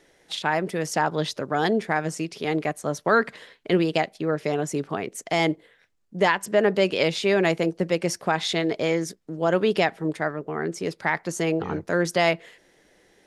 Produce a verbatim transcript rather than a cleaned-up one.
time to establish the run, Travis Etienne gets less work and we get fewer fantasy points. And that's been a big issue. And I think the biggest question is, what do we get from Trevor Lawrence? He is practicing yeah. on Thursday.